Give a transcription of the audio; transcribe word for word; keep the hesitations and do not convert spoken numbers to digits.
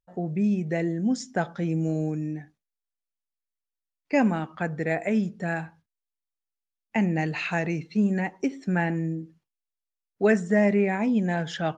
قبيد المستقيمون. كما قد رأيت أن الحارثين إثماً والزارعين شاق